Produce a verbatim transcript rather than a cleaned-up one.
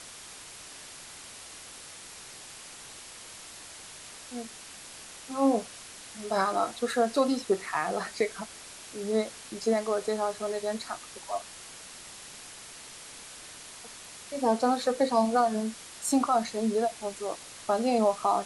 嗯。哦，明白了，就是就地取材了，这个。因为你之前给我介绍说那边产出过。听起来真的是非常让人心旷神怡的工作，环境又好，